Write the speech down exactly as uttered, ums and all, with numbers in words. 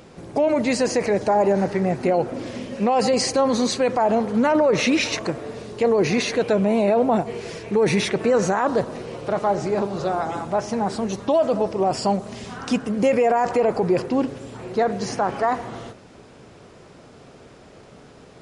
Como disse a secretária Ana Pimentel, nós já estamos nos preparando na logística, que a logística também é uma logística pesada, para fazermos a vacinação de toda a população que deverá ter a cobertura. Quero destacar